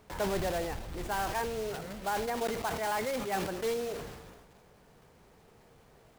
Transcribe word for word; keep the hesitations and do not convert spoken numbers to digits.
kebocorannya. Misalkan hmm. bannya mau dipakai lagi, yang penting